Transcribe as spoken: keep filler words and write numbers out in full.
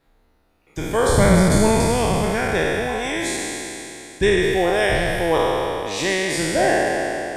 The first pass is twenty-one. I got that. Did it for that, for James and that.